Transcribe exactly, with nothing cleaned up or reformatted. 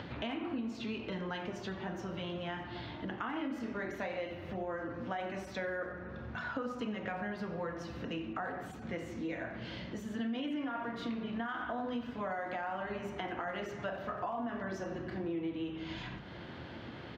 and Queen Street in Lancaster, Pennsylvania. And I am super excited for Lancaster hosting the Governor's Awards for the Arts this year. This is an amazing opportunity not only for our galleries and artists, but for all members of the community.